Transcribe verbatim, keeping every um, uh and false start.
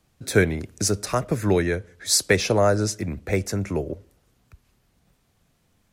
Attorney is a type of lawyer who specializes in patent law.